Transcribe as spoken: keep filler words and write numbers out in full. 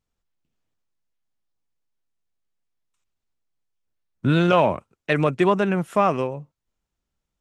No, el motivo del enfado